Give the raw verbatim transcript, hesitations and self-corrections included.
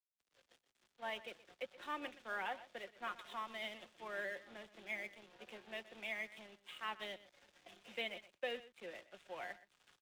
Like, it, it's common for us, but it's not common for most Americans because most Americans haven't been exposed to it before.